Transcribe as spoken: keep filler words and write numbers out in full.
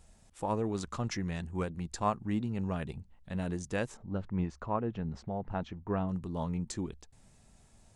Father was a countryman who had me taught reading and writing, and at his death left me his cottage and the small patch of ground belonging to it.